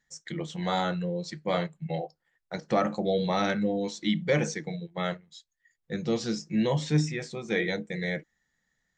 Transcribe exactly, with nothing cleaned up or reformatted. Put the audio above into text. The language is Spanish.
que los humanos y puedan como actuar como humanos y verse como humanos. Entonces, no sé si estos deberían tener